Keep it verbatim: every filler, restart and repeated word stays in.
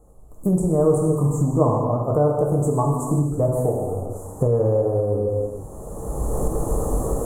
En ting er jo sådan en computer, og der, der findes jo mange forskellige platforme. Øh,